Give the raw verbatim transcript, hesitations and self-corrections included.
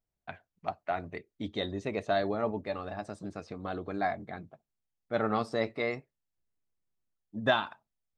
Ah, bastante. Y que él dice que sabe bueno porque no deja esa sensación maluca en la garganta. Pero no sé, es que da.